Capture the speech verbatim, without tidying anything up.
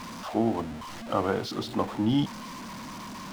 frohen, aber es ist noch nie